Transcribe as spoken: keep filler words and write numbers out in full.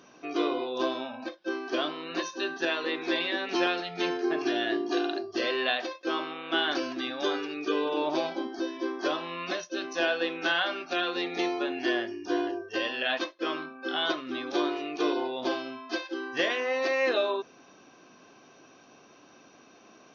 go on. Come, Mister Tally Me and tally me banana. Daylight come and me one go home. Come, Mister Tally Man, tally me banana. Daylight come and me one go home. Day